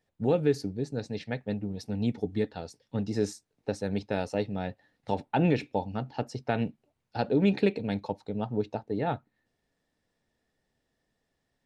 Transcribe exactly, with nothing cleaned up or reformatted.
Woher willst du wissen, dass es nicht schmeckt, wenn du es noch nie probiert hast? Und dieses, dass er mich da, sag ich mal, drauf angesprochen hat, hat sich dann, hat irgendwie einen Klick in meinen Kopf gemacht, wo ich dachte, ja,